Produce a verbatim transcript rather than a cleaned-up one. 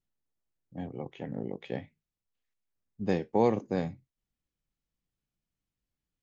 Me bloqueé, me bloqueé. Deporte.